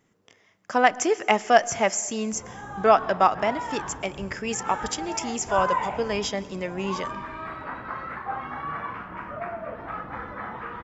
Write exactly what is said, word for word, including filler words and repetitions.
collective efforts have since brought about benefits and increased opportunities for the population in the region.